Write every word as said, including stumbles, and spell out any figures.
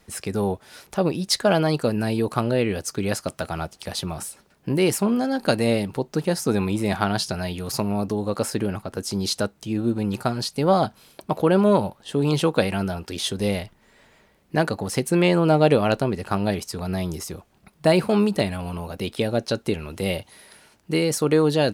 ですけど、多分一から何か内容を考えるよりは作りやすかったかなって気がします。で、そんな中で、ポッドキャストでも以前話した内容をそのまま動画化するような形にしたっていう部分に関しては、まあ、これも商品紹介選んだのと一緒で、なんかこう説明の流れを改めて考える必要がないんですよ。台本みたいなものが出来上がっちゃってるので、で、それをじゃあ